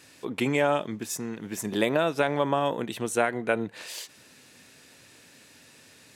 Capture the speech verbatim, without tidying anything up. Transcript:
ging ja ein bisschen, ein bisschen länger, sagen wir mal. Und ich muss sagen, dann